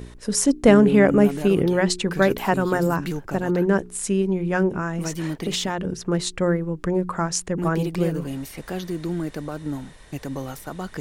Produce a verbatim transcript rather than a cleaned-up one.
So sit down here at my feet and rest your bright head on my lap, that I may not see in your young eyes the shadows my story will bring across their bonny blue.